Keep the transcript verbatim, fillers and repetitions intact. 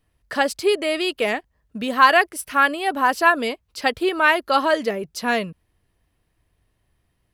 षष्ठी देवीकेँ बिहारक स्थानीय भाषामे छठि माय कहल जाइत छनि।